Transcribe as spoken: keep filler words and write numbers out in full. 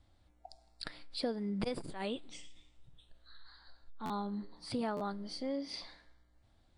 show them this site. Um, see how long this is.